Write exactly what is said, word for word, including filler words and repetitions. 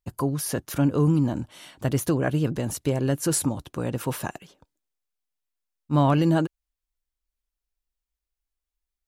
goset från ugnen där det stora revbensspjället så smått började få färg. Malin hade